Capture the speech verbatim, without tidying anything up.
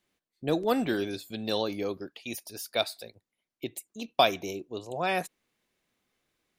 No wonder this vanilla yogurt tastes disgusting. Its eat-by date was last